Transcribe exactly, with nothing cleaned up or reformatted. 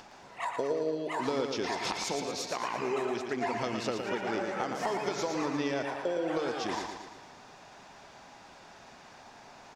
All lurchers hustle the star who always brings them home so quickly, and focus on the near. All lurchers.